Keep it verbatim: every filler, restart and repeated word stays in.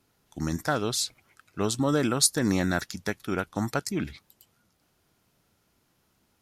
documentados, los modelos tenían arquitectura compatible.